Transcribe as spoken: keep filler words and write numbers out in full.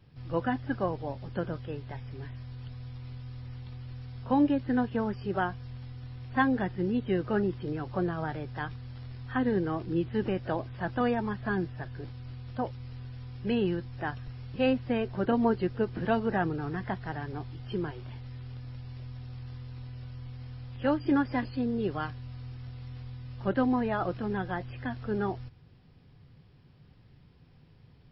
ごがつ号をお届けいたします。今月の表紙はさんがつにじゅうごにちに行われた春の水辺と里山散策と銘打った平成子ども塾プログラムの中からの一枚です。表紙の写真には子どもや大人が近くの